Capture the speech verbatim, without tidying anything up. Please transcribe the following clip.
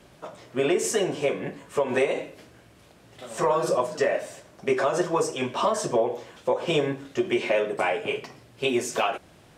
releasing him from the throes of death, because it was impossible for him to be held by it. He is God.